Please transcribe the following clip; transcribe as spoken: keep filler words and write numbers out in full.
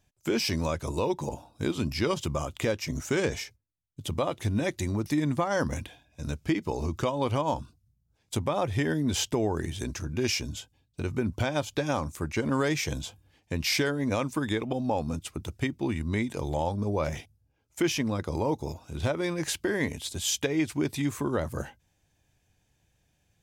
Fishing like a local isn't just about catching fish. It's about connecting with the environment and the people who call it home. It's about hearing the stories and traditions that have been passed down for generations and sharing unforgettable moments with the people you meet along the way. Fishing like a local is having an experience that stays with you forever.